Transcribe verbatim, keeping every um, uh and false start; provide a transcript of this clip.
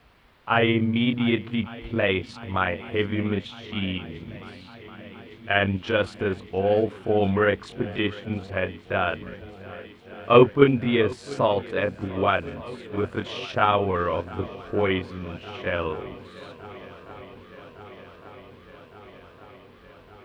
I immediately placed my heavy machines, and just as all former expeditions had done, opened the assault at once with a shower of the poison shells.